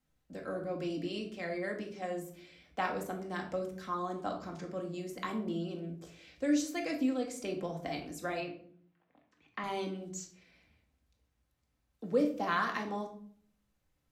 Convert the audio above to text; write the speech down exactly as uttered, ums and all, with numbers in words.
the Ergobaby carrier because that was something that both Colin felt comfortable to use and me. And there's just like a few like staple things, right? And with that, I'm all